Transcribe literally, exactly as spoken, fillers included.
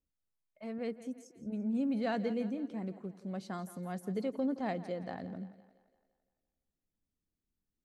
Evet, hiç ni- niye mücadele edeyim ki, hani kurtulma şansım varsa direkt onu tercih ederdim.